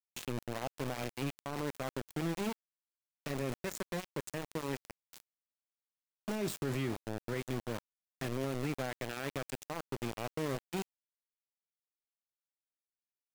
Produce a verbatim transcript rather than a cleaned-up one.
optimize e-commerce opportunities and anticipate potential issues. Nice review for a great new book. And Lauren Levack and I got to talk with the author of